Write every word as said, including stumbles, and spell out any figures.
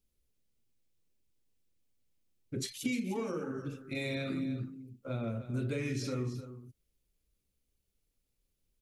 It's a key word in uh, the days of